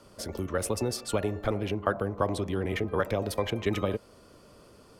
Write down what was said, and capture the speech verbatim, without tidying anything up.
Include restlessness, sweating, tunnel vision, heartburn, problems with urination, erectile dysfunction, gingivitis.